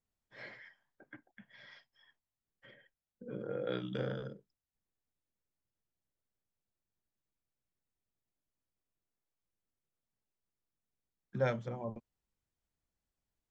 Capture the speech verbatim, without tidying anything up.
آه، ال- لا بصراحة.